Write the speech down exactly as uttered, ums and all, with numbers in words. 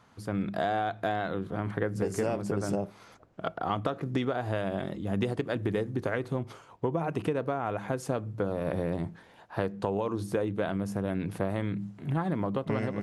مثلا آه آه فاهم حاجات زي كده بالظبط مثلا. بالظبط. اعتقد دي بقى ه... يعني دي هتبقى البدايات بتاعتهم. وبعد كده بقى على حسب آه، هيتطوروا ازاي بقى مثلا، فاهم؟ يعني الموضوع طبعا هيبقى